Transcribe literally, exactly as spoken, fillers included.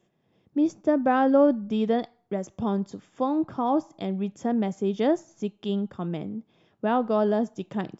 Mister Barlow didn't respond to phone calls and written messages seeking comment while Googles declined